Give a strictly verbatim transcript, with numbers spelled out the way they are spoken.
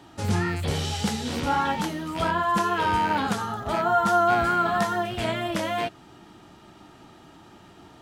You are, you are, oh yeah, yeah.